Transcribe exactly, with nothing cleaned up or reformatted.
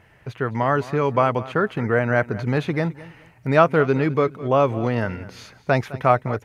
pastor of Mars Hill Bible Church in Grand Rapids, Michigan, and the author of the new book, Love Wins. Thanks for talking with me.